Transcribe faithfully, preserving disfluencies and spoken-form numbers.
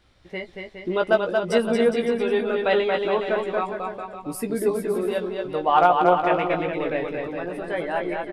मतलब मतलब जिस वीडियो की ट्यूटोरियल में पहले मैं अपलोड कर चुका हूं उसी वीडियो को दोबारा अपलोड करने के लिए बोल रहे थे। मैंने सोचा यार